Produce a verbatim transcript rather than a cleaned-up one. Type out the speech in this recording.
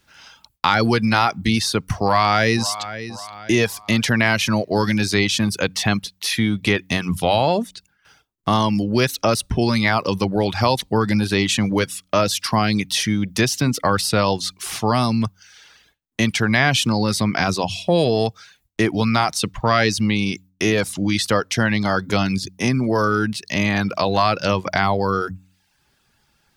I would not be surprised if international organizations attempt to get involved um, with us pulling out of the World Health Organization, with us trying to distance ourselves from internationalism as a whole. It will not surprise me if we start turning our guns inwards and a lot of our